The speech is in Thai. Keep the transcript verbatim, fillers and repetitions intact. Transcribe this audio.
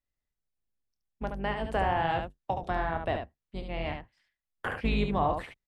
มันน่าจะออกมาแบบยังไงอะครีมหรอ